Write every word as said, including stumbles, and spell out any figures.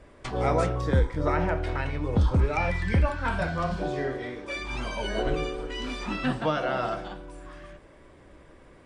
I like to, because I have tiny little hooded eyes. You don't have that problem because you're a, like, you know, a woman. But, uh...